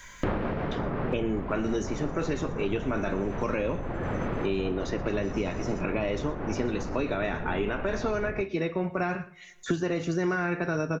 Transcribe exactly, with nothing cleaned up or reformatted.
En, cuando se hizo el proceso, ellos mandaron un correo, eh, no sé, pues la entidad que se encarga de eso, diciéndoles, oiga, vea, hay una persona que quiere comprar sus derechos de marca, ta, ta, ta,